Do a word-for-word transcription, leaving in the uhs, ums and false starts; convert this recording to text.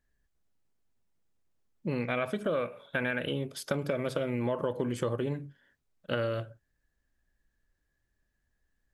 أمم، على فكرة يعني أنا إيه بستمتع مثلا مرة كل شهرين. آه